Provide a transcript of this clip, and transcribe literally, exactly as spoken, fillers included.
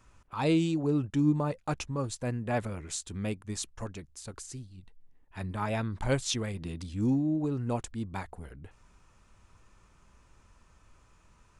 I will do my utmost endeavors to make this project succeed, and I am persuaded you will not be backward.